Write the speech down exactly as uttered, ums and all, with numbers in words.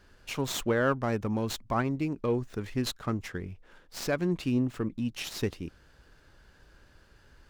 shall swear by the most binding oath of his country, seventeen from each city.